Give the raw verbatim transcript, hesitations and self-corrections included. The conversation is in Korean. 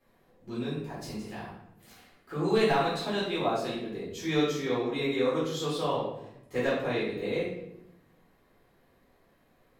문은 닫힌지라. 그 후에 남은 처녀들이 와서 이르되 주여 주여 우리에게 열어주소서. 대답하여 이르되